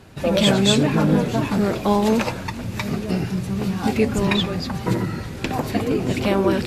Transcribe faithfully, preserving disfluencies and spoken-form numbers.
We're all typical that can wear